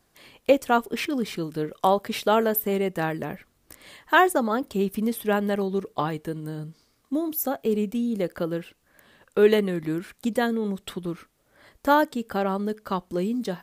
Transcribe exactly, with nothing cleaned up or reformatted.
Etraf ışıl ışıldır, alkışlarla seyrederler. Her zaman keyfini sürenler olur aydınlığın. Mumsa eridiğiyle kalır. Ölen ölür, giden unutulur. Ta ki karanlık kaplayınca